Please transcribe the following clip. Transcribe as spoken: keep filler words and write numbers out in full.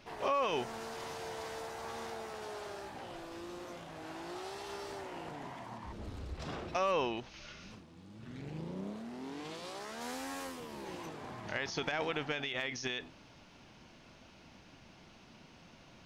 Oh! Oh. Alright, so that would have been the exit.